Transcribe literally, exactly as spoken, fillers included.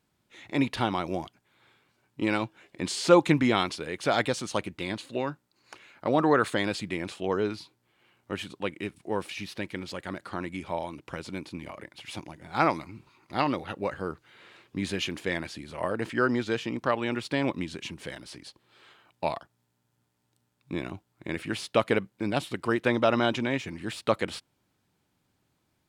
anytime I want, you know? And so can Beyonce, except I guess it's like a dance floor. I wonder what her fantasy dance floor is. Or she's like, if, or if she's thinking it's like I'm at Carnegie Hall and the president's in the audience or something like that. I don't know. I don't know what her musician fantasies are. And if you're a musician, you probably understand what musician fantasies are. You know, and if you're stuck at a, and that's the great thing about imagination. If you're stuck at a